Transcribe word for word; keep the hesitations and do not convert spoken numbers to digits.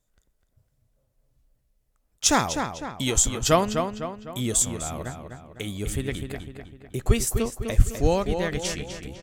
Ciao, Ciao, io sono John, John, John io sono Laura e io Federica e questo è Fuori dai Recinti.